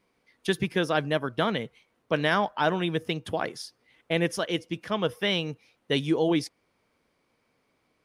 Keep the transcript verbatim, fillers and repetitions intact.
just because I've never done it. But now I don't even think twice. And it's like, it's become a thing that you always